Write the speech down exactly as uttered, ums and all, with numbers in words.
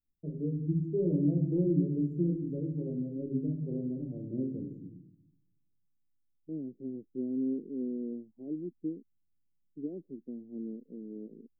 Ve güçlü olanlar doymuyor ve sürekli zayıf olanların elinden olanları almaya çalışıyor. Evet, evet, yani e, halbuki gerçekten hani e,